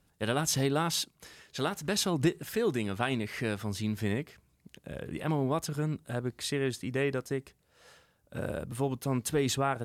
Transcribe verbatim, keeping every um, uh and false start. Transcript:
Ja, daar laat ze helaas... Ze laten best wel di- veel dingen weinig uh, van zien, vind ik. Uh, die Emma Wateren heb ik serieus het idee dat ik... Uh, bijvoorbeeld dan twee zware